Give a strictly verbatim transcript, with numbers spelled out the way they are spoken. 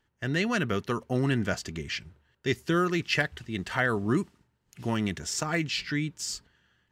and they went about their own investigation. They thoroughly checked the entire route, going into side streets,